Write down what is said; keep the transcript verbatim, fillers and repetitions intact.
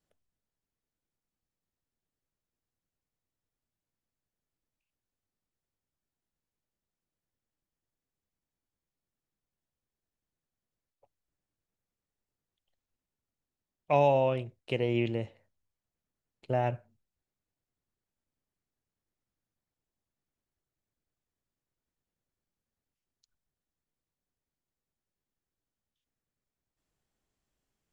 Oh, increíble. Claro.